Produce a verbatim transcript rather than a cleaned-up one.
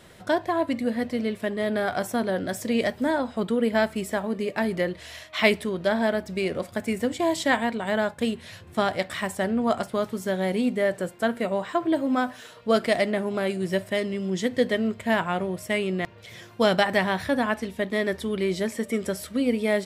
قاطع فيديوهات للفنانة أصالة النصري أثناء حضورها في سعودي آيدل، حيث ظهرت برفقة زوجها الشاعر العراقي فائق حسن، وأصوات الزغاريد تسترفع حولهما وكأنهما يزفان مجددا كعروسين. وبعدها خضعت الفنانة لجلسة تصويرية